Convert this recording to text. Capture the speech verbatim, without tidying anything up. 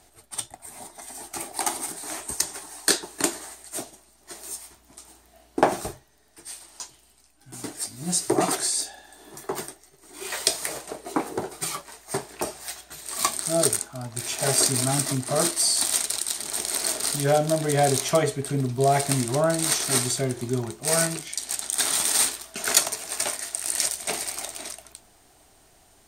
What's in this box? Oh, uh, the chassis mounting parts. You have, remember you had a choice between the black and the orange. I decided to go with orange.